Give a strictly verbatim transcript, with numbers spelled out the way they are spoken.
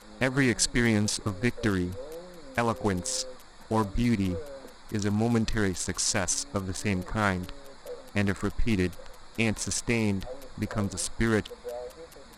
Every experience of victory, eloquence, or beauty is a momentary success of the same kind, and if repeated and sustained, becomes a spirit